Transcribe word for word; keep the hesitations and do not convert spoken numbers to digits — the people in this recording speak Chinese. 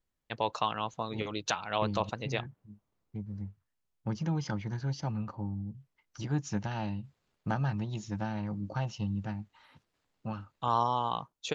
面包糠，然后放油里炸，然后对，倒番茄酱。对对对对对对，我记得我小学的时候，校门口一个纸袋，满满的一纸袋，五块钱一袋，哇，啊，确